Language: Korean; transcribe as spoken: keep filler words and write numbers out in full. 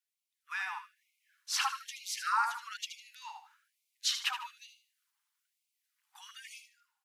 왜요? 삼중 사중으로 전부 지켜보니 고문이에요.